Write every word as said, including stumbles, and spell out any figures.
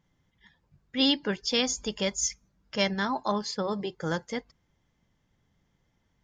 Pre-purchased tickets can now also be collected.